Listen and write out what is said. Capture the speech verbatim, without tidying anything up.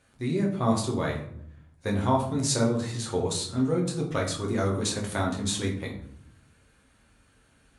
The year passed away. Then Halfman saddled his horse and rode to the place where the ogress had found him sleeping.